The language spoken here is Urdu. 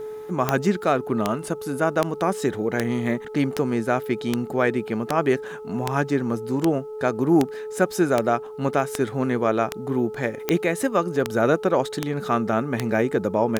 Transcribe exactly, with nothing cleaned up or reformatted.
مہاجر کارکنان سب سے زیادہ متاثر ہو رہے ہیں۔ قیمتوں میں اضافے کی انکوائری کے مطابق مہاجر مزدوروں کا گروپ سب سے زیادہ متاثر ہونے والا گروپ ہے۔ ایک ایسے وقت جب زیادہ تر آسٹریلین خاندان مہنگائی کا دباؤ میں